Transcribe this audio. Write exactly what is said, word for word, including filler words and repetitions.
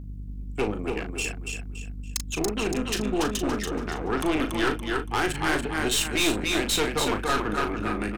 fill in the gaps. So we're going to do two more tours right now. We're going to, here, I've had this feeling, I said Bill McCarpenter was going to make